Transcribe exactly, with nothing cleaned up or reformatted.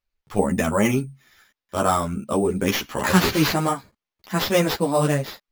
pouring down raining, but um, I wouldn't be surprised. It has to be summer. Has to be in the school holidays.